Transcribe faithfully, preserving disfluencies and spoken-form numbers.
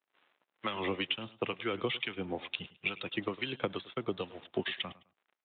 Mężowi często robiła gorzkie wymówki, że takiego wilka do swego domu wpuszcza.